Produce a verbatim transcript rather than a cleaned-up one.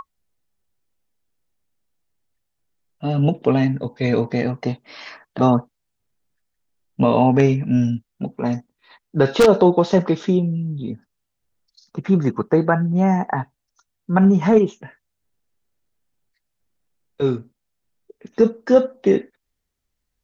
À, múc plan, ok ok ok. Rồi, MOB, um, múc plan. Đợt trước là tôi có xem cái phim gì, cái phim gì của Tây Ban Nha à, Money Heist. Ừ, cướp cướp